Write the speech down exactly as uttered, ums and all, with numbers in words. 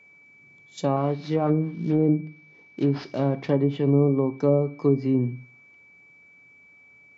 Jajangmyeon is a traditional local cuisine.